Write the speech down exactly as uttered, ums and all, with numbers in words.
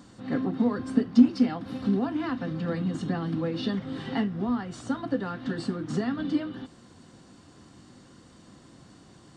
Reports that detail what happened during his evaluation and why some of the doctors who examined him